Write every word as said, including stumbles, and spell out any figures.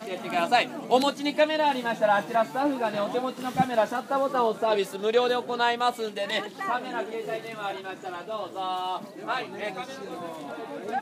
やってください。お持ちにカメラありましたら、あちらスタッフがね、お手持ちのカメラシャッターボタンを押すサービス無料で行いますんでね、カメラ携帯電話ありましたらどうぞ。はい、えー